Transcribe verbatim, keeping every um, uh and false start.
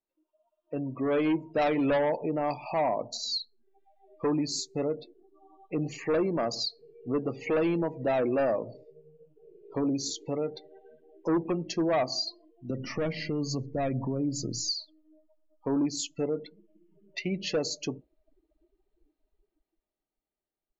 Engrave thy law in our hearts. Holy Spirit, inflame us with the flame of thy love. Holy Spirit, open to us the treasures of thy graces. Holy Spirit, teach us to